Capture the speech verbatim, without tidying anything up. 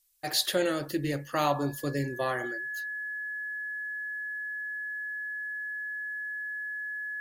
turn out to be a problem for the environment.